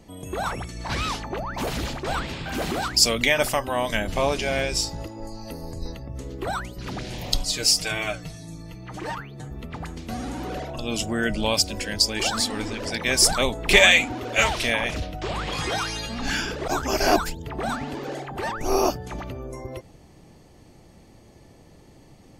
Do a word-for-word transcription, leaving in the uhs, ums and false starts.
So again, if I'm wrong, I apologize. It's just uh, one of those weird lost in translation sort of things, I guess. Okay! Okay! Oh, what up? Oh.